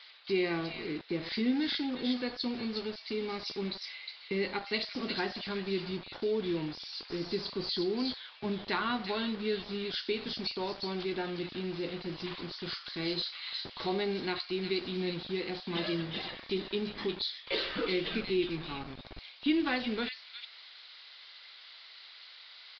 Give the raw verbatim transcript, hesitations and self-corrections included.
der, der filmischen Umsetzung unseres Themas. Und äh, ab sechzehn Uhr dreißig haben wir die Podiumsdiskussion. Und da wollen wir Sie, spätestens dort wollen wir dann mit Ihnen sehr intensiv ins Gespräch kommen, nachdem wir Ihnen hier erstmal den, den Input äh, gegeben haben. Hinweisen möchte